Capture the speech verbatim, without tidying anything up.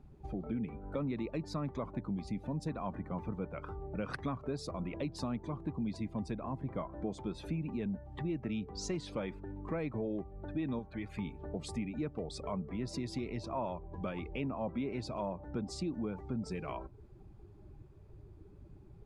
voldoen nie, kan jy die Uitsaai-Klagtekommissie van Suid-Afrika verwittig. Rig klagtes aan die Uitsaai-Klagtekommissie van Suid-Afrika, posbus vier een twee drie ses vyf, Craig Hall twee nul twee vier, of stuur die e-pos aan b c c s a by n a b s a punt co punt z a.